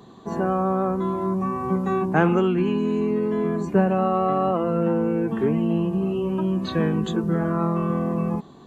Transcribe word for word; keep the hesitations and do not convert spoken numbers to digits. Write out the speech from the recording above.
sun and the leaves that are green turn to brown.